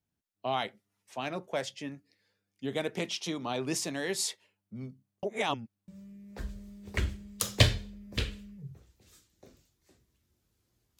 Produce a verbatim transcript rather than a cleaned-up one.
All right. Final question. You're going to pitch to my listeners. Oh, yeah.